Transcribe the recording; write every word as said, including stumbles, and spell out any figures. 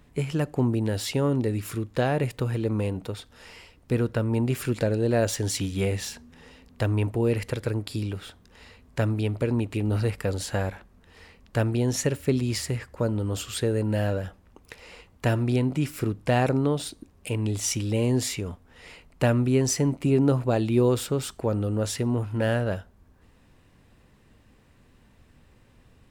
es la combinación de disfrutar estos elementos, pero también disfrutar de la sencillez, también poder estar tranquilos, también permitirnos descansar, también ser felices cuando no sucede nada, también disfrutarnos en el silencio, también sentirnos valiosos cuando no hacemos nada.